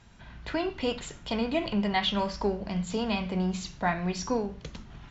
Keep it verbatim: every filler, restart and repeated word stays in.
Twin Peaks Canadian International School and Saint Anthony's Primary School